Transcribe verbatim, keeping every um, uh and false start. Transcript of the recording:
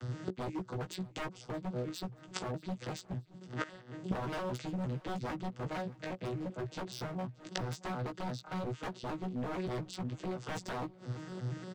Jeg går til dagsforberedelse for at blive kristne. Jordeoverskiverne bliver hjælpet på vej af alle og kendt sommer. Der er start og gas, og er det flot, jeg vil nå i land som det flere første år.